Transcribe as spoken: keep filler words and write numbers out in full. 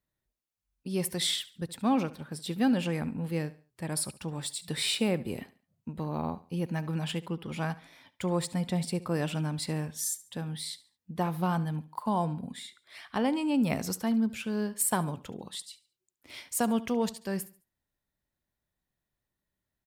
Jesteś być może trochę zdziwiony, że ja mówię teraz o czułości do siebie, bo jednak w naszej kulturze czułość najczęściej kojarzy nam się z czymś dawanym komuś. Ale nie, nie, nie. Zostańmy przy samoczułości. Samoczułość to jest